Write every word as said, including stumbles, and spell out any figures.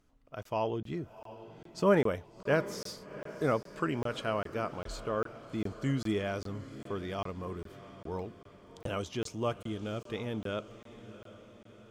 I followed you. So anyway, that's, you know, pretty much how I got my start, the enthusiasm for the automotive world. And I was just lucky enough to end up